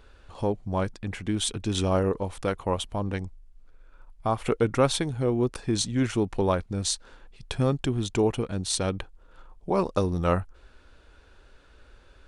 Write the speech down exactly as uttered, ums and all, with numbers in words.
Hope might introduce a desire of their corresponding. After addressing her with his usual politeness, he turned to his daughter and said, "Well, Elinor,